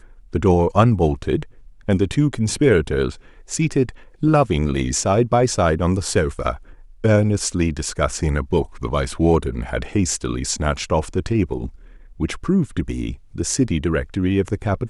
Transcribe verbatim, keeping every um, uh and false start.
The door unbolted, and the two conspirators, seated lovingly side by side on the sofa, earnestly discussing a book the Vice Warden had hastily snatched off the table, which proved to be the city directory of the capital